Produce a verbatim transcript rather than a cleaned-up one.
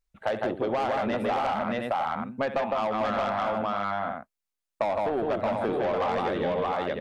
ใครถูกไปว่าในศาลในศาลไม่ต้องเอามาเอามาต่อสู้กันทางสื่อออนไลน์อย่างออนไลน์อย่าง